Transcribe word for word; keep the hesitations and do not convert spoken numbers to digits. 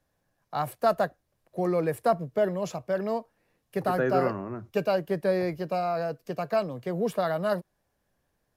αυτά τα κολολεφτά που παίρνω, όσα παίρνω και τα, τα, τα, ναι. και, τα, και, τα, και, τα, και τα κάνω. Και γούσταρα να